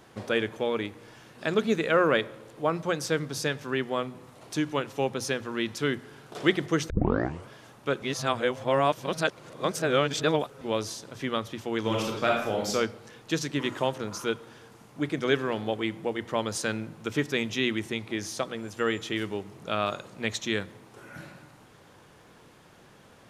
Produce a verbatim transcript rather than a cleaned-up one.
data quality. And looking at the error rate, one point seven percent for read one, two point four percent for read two. We can push that. But yes, how was a few months before we launched the platform. So just to give you confidence that we can deliver on what we what we promise, and the fifteen G we think is something that's very achievable uh, next year.